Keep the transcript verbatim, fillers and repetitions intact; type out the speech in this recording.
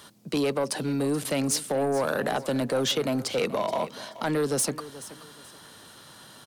be able to move things forward at the negotiating table under this agreement.